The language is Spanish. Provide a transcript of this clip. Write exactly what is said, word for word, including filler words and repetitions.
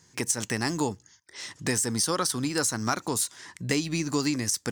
Quetzaltenango. Desde Emisoras Unidas San Marcos, David Godínez.